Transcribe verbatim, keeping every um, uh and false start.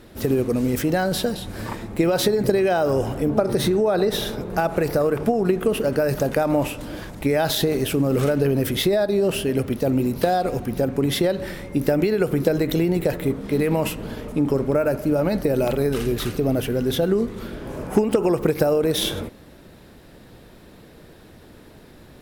Ministerio de Economía y Finanzas, que va a ser entregado en partes iguales a prestadores públicos. Acá destacamos que A C E es uno de los grandes beneficiarios, el Hospital Militar, Hospital Policial y también el Hospital de Clínicas, que queremos incorporar activamente a la red del Sistema Nacional de Salud, junto con los prestadores